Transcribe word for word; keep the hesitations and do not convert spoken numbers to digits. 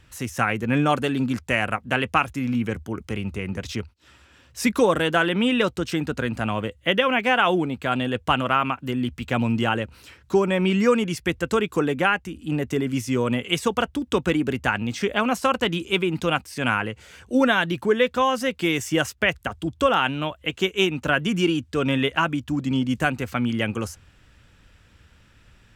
Seaside, nel nord dell'Inghilterra, dalle parti di Liverpool per intenderci. Si corre dal milleottocentotrentanove ed è una gara unica nel panorama dell'ippica mondiale, con milioni di spettatori collegati in televisione e soprattutto per i britannici è una sorta di evento nazionale, una di quelle cose che si aspetta tutto l'anno e che entra di diritto nelle abitudini di tante famiglie anglosassone.